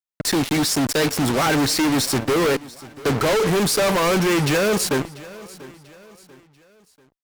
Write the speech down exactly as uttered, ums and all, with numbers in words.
two Houston Texans wide receivers to do it. The GOAT himself, Andre Johnson,